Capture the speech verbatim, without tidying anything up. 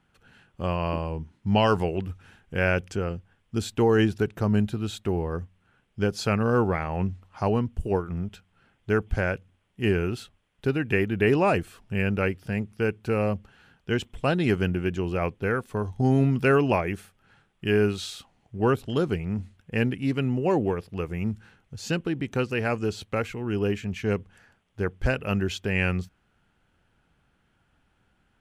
uh, marveled at uh, the stories that come into the store that center around how important their pet is to their day-to-day life. And I think that uh, there's plenty of individuals out there for whom their life is worth living, and even more worth living, simply because they have this special relationship. Their pet understands.